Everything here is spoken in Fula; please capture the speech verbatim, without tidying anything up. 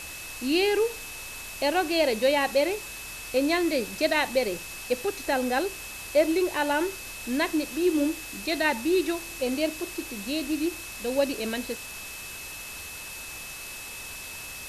yeeru e rogere joyaɓere e ñalde jeɗaɓere e pottital ngal Erling Haaland natni ɓimum jeɗa biijo e nder pottitte jeeɗiɗi ɗo waɗi e Manchester